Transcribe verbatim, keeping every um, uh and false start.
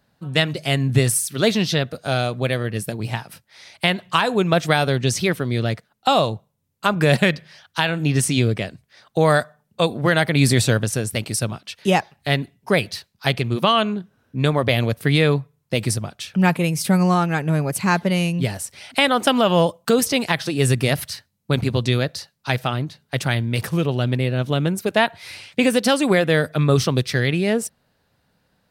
them to end this relationship, uh, whatever it is that we have. And I would much rather just hear from you like, oh, I'm good. I don't need to see you again. Or, oh, we're not going to use your services. Thank you so much. Yeah. And great. I can move on. No more bandwidth for you. Thank you so much. I'm not getting strung along, not knowing what's happening. Yes. And on some level, ghosting actually is a gift when people do it. I find I try and make a little lemonade out of lemons with that because it tells you where their emotional maturity is.